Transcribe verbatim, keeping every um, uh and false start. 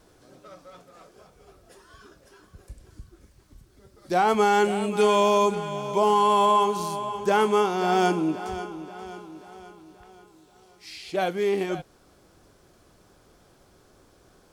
دمند و باز دمند شبیه